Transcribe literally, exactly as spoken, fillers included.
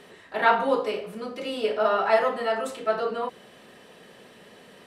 работы внутри аэробной нагрузки подобного